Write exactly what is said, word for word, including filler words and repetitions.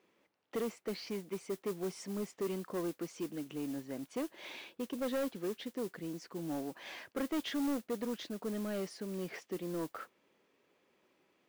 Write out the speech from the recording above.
триста шістдесят восьми сторінковий посібник для іноземців, які бажають вивчити українську мову. Про те, чому в підручнику немає сумних сторінок